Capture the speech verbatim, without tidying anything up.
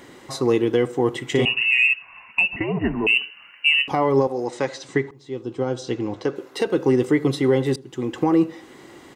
oscillator, therefore to change power level affects the frequency of the drive signal. Typ typically the frequency ranges between twenty